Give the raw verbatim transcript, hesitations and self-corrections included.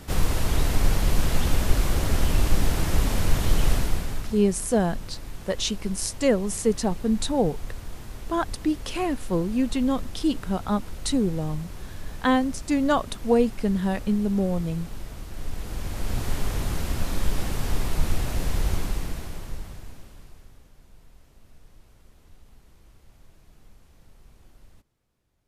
He asserts that she can still sit up and talk, but be careful you do not keep her up too long, and do not waken her in the morning.